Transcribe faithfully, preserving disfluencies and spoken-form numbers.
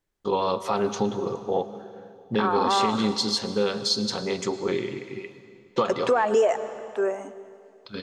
说发生冲突以后，那个先进制程的生产链就会断掉，断裂，对，对，